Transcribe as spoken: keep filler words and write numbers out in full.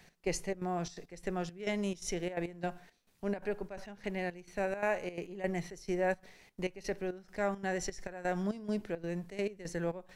que estemos, que estemos bien, y sigue habiendo una preocupación generalizada eh, y la necesidad de que se produzca una desescalada muy, muy prudente y, desde luego,